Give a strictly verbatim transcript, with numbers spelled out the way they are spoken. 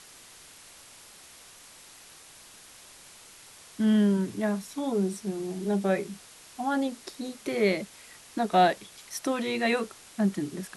うん、いや、そうですよね。なんか、たまに聞いて、なんか、ストーリーがよく、なんていうんですか